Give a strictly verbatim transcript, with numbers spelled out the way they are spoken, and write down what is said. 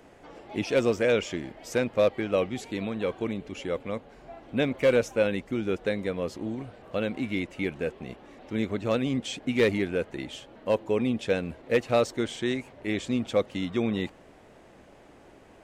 És ez az első. Szent Pál például büszkén mondja a korintusiaknak, nem keresztelni küldött engem az Úr, hanem igét hirdetni. Tudjuk, hogy ha nincs ige hirdetés, akkor nincsen egyházközség, és nincs, aki gyógyék